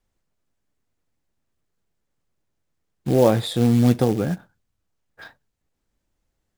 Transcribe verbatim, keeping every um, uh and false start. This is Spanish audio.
Buah, eso es muy top, ¿eh?